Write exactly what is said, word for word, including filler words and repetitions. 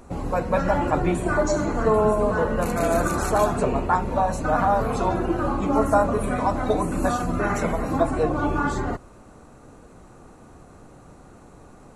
Bandang Cavite pa dito, bandang uh, Rizal, sa Batangas, lahat. So, importante dito ang koordinasyon din sa mga ibang L G Us.